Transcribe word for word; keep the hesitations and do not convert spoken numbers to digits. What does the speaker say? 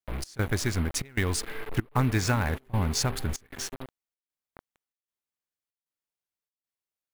surfaces and materials through undesired foreign substances.